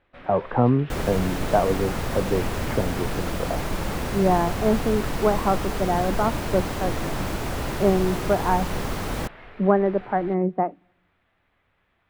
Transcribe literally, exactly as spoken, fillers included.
outcomes, and that was a, a big transition for us. Yeah, and I think what helped us get out of the box was partners. And for us, one of the partners that